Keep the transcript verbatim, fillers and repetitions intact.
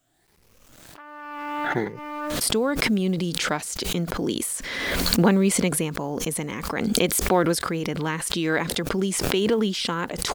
Restore community trust in police. One recent example is in Akron. Its board was created last year after police fatally shot a